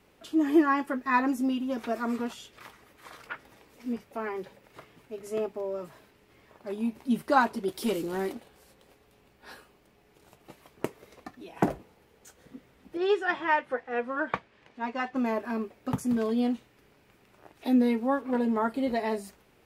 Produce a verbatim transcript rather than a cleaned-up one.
two ninety-nine from Adams Media, but I'm going to, let me find an example of, are you, you've got to be kidding, right? Yeah. These I had forever, and I got them at um, Books A Million, and they weren't really marketed as